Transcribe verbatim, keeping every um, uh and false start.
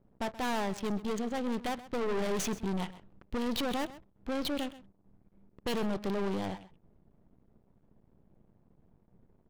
patadas, si empiezas a gritar, te voy a disciplinar. ¿Puedes llorar? Puedes llorar, pero no te lo voy a dar.